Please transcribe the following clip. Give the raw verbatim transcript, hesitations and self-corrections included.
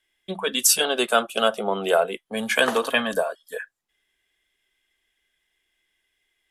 cinque edizioni dei campionati mondiali, vincendo tre medaglie.